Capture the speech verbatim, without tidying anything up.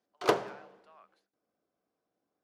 along the Isle of Dogs.